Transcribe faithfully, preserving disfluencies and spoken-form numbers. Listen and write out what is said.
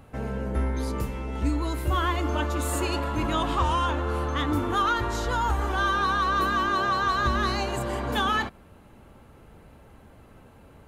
You will find what you seek with your heart and not your eyes. Not